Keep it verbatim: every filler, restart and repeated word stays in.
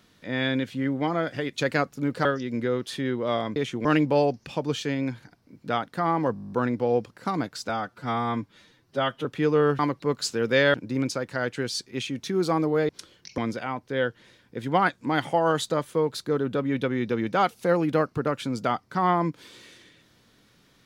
And if you want to, hey, check out the new cover, you can go to um, issue burning bulb publishing dot com or burning bulb comics dot com. Doctor Peeler comic books, they're there. Demon Psychiatrist issue two is on the way. One's out there. If you want my horror stuff, folks, go to w w w dot fairly dark productions dot com.